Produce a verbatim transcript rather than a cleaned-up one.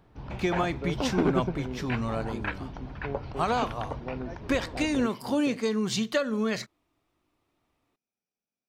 Che mai picciuno picciuno la lingua. Allora, perché una cronica inusitata non è